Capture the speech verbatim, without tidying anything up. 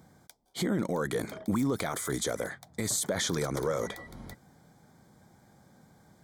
Here in Oregon, we look out for each other, especially on the road.